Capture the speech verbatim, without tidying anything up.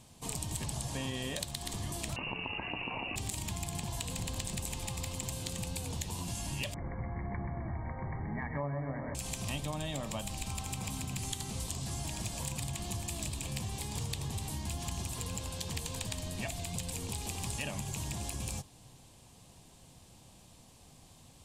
Gede. Yep. Not going anywhere. Ain't going anywhere, bud. Yep. Hit him.